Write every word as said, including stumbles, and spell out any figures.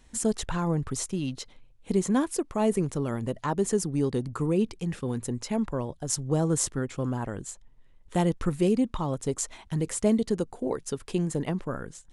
such power and prestige, it is not surprising to learn that abbesses wielded great influence in temporal as well as spiritual matters, that it pervaded politics and extended to the courts of kings and emperors.